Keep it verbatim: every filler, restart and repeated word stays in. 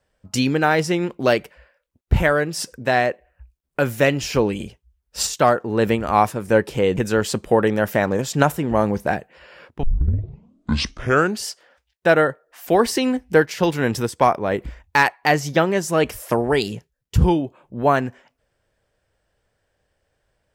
demonizing like parents that eventually start living off of their kids. Kids are supporting their family. There's nothing wrong with that. But there's parents that are forcing their children into the spotlight at as young as like three, two, one.